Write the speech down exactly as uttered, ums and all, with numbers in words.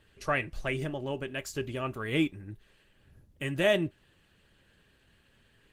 try and play him a little bit next to DeAndre Ayton. And then